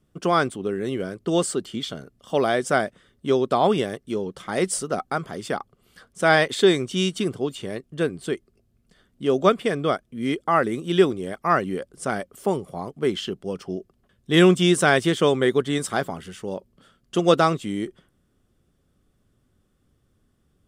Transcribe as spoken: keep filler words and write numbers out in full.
专案组的人员多次提审，后来在有导演有台词的安排下，在摄影机镜头前认罪。有关片段于二零一六年二月在凤凰卫视播出。林荣基在接受美国之音采访时说，中国当局